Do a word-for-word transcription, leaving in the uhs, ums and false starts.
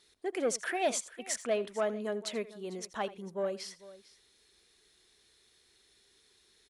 "Look at his crest!" exclaimed one young turkey in his piping voice.